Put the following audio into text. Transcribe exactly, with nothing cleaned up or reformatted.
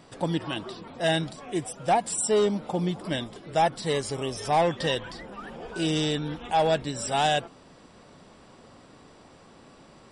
Commitment. And it's that same commitment that has resulted in our desire